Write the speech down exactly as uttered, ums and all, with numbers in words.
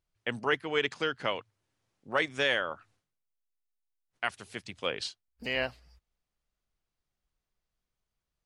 and breakaway to clear coat right there after fifty plays. Yeah.